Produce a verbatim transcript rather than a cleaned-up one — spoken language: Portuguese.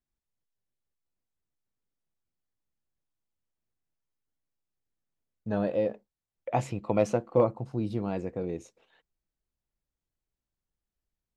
Não, é, é- assim, começa a co- a confundir demais a cabeça.